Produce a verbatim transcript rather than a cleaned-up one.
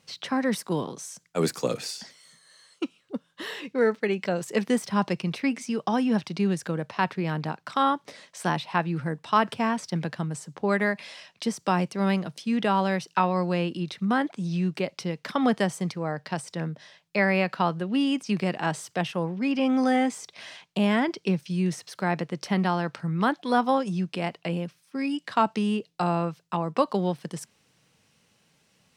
Charter schools. I was close. You were pretty close. If this topic intrigues you, all you have to do is go to patreon.com slash have you heard podcast and become a supporter. Just by throwing a few dollars our way each month, you get to come with us into our custom area called The Weeds. You get a special reading list. And if you subscribe at the ten dollars per month level, you get a free copy of our book, A Wolf at the